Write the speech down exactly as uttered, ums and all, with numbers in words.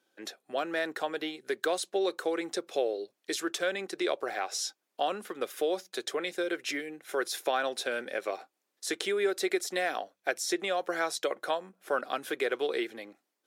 And one-man comedy The Gospel According to Paul is returning to the Opera House, on from the fourth to twenty-third of June for its final term ever. Secure your tickets now at sydney opera house dot com for an unforgettable evening.